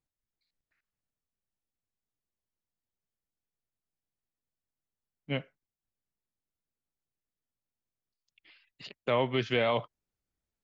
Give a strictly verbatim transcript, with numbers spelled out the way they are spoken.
Ja. Ich glaube, ich wäre auch